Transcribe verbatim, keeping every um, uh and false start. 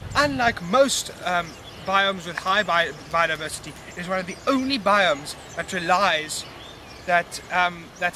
And like most um, biomes with high bi biodiversity, it is one of the only biomes that relies that um, that